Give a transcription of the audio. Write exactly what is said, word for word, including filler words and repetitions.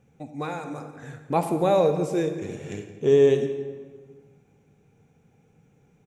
más, más, más fumado, entonces... eh,